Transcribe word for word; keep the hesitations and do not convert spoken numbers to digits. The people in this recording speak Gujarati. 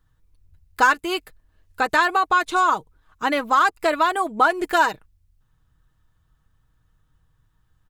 કાર્તિક! કતારમાં પાછો આવ અને વાત કરવાનું બંધ કર.